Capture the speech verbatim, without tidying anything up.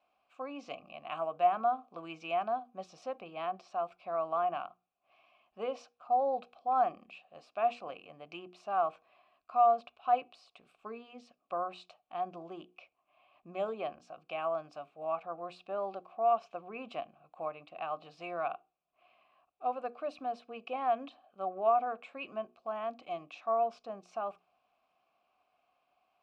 freezing in Alabama, Louisiana, Mississippi, and South Carolina. This cold plunge, especially in the deep south, caused pipes to freeze, burst, and leak. Millions of gallons of water were spilled across the region, according to Al Jazeera. Over the Christmas weekend, the water treatment plant in Charleston, South